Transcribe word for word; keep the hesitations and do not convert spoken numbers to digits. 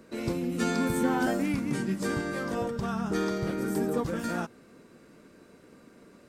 Kuzali nichunge ngoma, tatizo pena